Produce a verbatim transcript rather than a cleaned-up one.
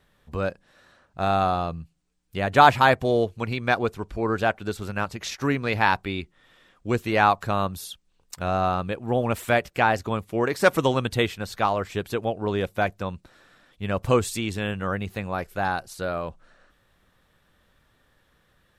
But, um, yeah, Josh Heupel, when he met with reporters after this was announced, extremely happy with the outcomes. Um, it won't affect guys going forward, except for the limitation of scholarships. It won't really affect them, you know, postseason or anything like that. So,